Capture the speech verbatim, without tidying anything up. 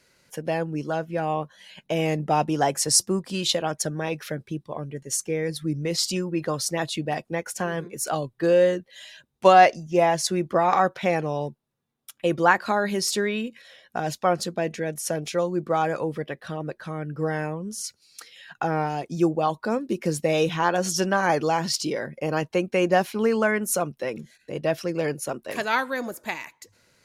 to them. We love y'all. And Bobby likes a spooky. Shout out to Mike from People Under the Scares. We missed you. We gonna snatch you back next time. It's all good. But yes, we brought our panel, A Black Horror History, uh, sponsored by Dread Central. We brought it over to Comic-Con grounds. Uh, you're welcome, because they had us denied last year. And I think they definitely learned something. They definitely learned something. Because our room was packed.